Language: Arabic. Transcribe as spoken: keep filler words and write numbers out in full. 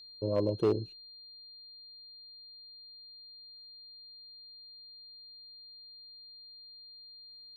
على طول.